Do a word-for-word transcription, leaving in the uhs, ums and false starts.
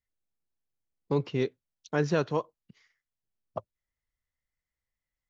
Ok. Vas-y, à toi.